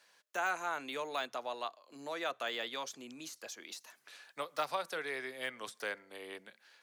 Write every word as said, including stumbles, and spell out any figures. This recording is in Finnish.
tähän jollain tavalla nojata, ja jos, niin mistä syistä? No tämä five thirty-eight:n ennuste, niin